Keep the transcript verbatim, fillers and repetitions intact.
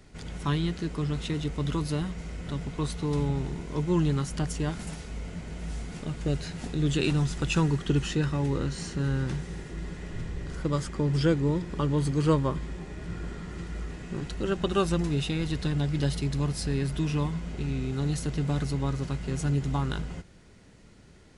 Fajnie, tylko że jak się jedzie po drodze, to po prostu ogólnie na stacjach, akurat ludzie idą z pociągu, który przyjechał z chyba z Kołobrzegu albo z Gorzowa. No, tylko że po drodze, mówię, się jedzie, to jednak widać, tych dworcy jest dużo i no niestety bardzo, bardzo takie zaniedbane.